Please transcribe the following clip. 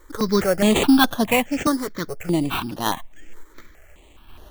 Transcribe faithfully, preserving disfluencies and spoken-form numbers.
그 물건을 심각하게 훼손했다고 비난했습니다.